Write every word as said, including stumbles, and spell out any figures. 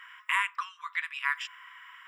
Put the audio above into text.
At go, we're gonna be action.